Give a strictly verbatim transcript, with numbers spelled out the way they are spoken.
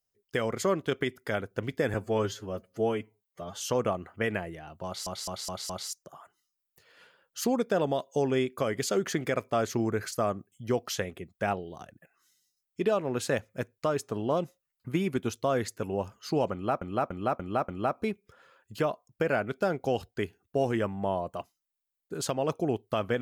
teorisoinut jo pitkään, että miten he voisivat voittaa sodan Venäjää vastaan. Suunnitelma oli kaikessa yksinkertaisuudessaan jokseenkin tällainen. Ideana oli se, että taistellaan viivytystaistelua Suomen läpi, läpi, läpi, läpi, läpi ja peräännytään kohti Pohjanmaata, samalla kuluttaen